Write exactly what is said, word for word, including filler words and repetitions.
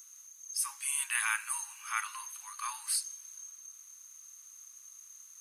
So being that I knew how to look for ghosts,